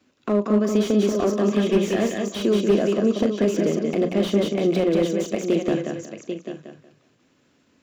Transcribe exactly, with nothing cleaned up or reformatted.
Our conversation this autumn convinces us she will be a committed president and a passionate and generous spectator.